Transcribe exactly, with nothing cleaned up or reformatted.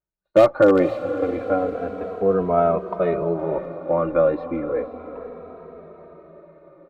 Stock car racing can be found at the quarter-mile clay oval Swan Valley Speedway.